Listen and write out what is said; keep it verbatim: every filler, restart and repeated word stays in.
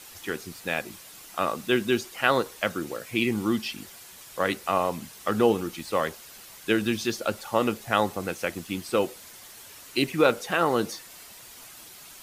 here at Cincinnati. Um, there, there's talent everywhere. Hayden Rucci, right? Um, or Nolan Rucci, sorry. There, there's just a ton of talent on that second team. So if you have talent,